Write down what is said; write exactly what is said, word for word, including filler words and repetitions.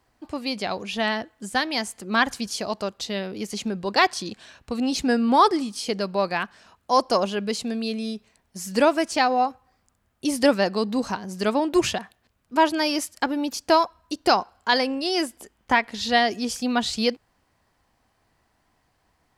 powiedział, że zamiast martwić się o to, czy jesteśmy bogaci, powinniśmy modlić się do Boga o to, żebyśmy mieli zdrowe ciało i zdrowego ducha, zdrową duszę. Ważne jest, aby mieć to i to, ale nie jest tak, że jeśli masz jedno